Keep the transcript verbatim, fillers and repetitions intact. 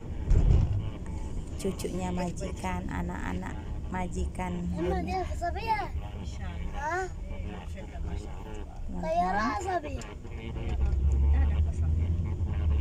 cucunya majikan, anak-anak majikan.